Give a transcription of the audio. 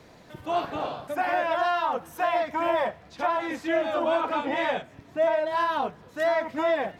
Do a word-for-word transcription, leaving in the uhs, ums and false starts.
Football! Say it loud! Say it clear! Chinese students are welcome here! Say it loud! Say it clear!